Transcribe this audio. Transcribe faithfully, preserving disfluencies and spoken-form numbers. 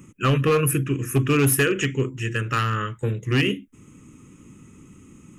É um plano futu- futuro seu de, co- de tentar concluir?